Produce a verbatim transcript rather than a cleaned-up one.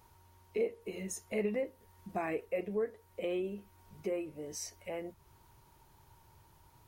It is edited by Edward A. Davis and